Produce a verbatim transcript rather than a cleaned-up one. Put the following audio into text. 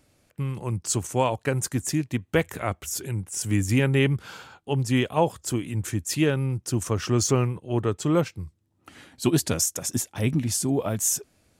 und zuvor auch ganz gezielt die Backups ins Visier nehmen, um sie auch zu infizieren, zu verschlüsseln oder zu löschen. So ist das. Das ist eigentlich so, als